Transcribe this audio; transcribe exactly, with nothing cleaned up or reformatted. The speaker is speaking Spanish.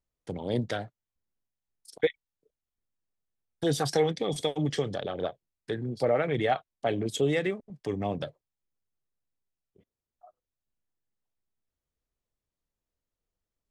noventa. Pues hasta el momento me ha gustado mucho Honda, la verdad. Entonces, por ahora me iría para el uso diario por una Honda.